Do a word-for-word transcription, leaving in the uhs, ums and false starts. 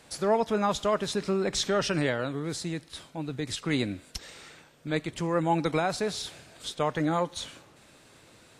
So the robot will now start this little excursion here, and we will see it on the big screen. Make a tour among the glasses, starting out